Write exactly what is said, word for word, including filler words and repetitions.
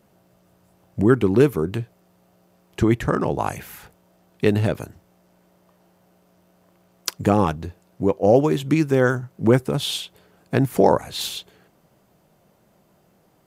we're delivered to eternal life in heaven. God will always be there with us and for us.